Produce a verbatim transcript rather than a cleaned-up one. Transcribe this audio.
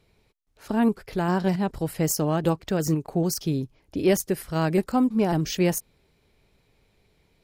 Frank Klare, Herr Professor Doktor Sinkowski, die erste Frage kommt mir am schwersten.